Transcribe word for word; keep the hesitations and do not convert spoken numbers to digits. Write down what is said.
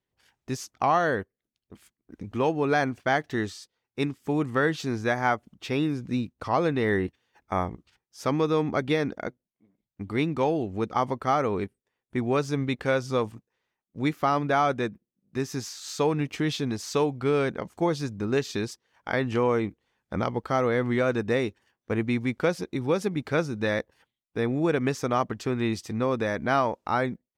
These are global Latin factors in food versions that have changed the culinary. Um, some of them, again, uh, green gold with avocado. If it wasn't because of, we found out that this is so nutritious, it's so good. Of course, it's delicious. I enjoy an avocado every other day. But it'd be because it wasn't because of that, then we would have missed an opportunity to know that. Now, I